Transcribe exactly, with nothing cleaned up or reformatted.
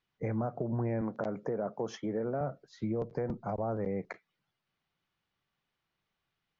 Emakumeen kalterako zirela zioten abadeek.